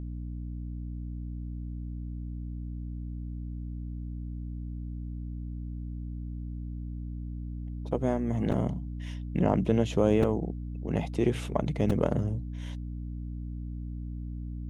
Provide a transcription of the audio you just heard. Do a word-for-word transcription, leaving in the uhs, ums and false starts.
طب يا عم احنا نلعب لنا شوية و... ونحترف وبعد كده نبقى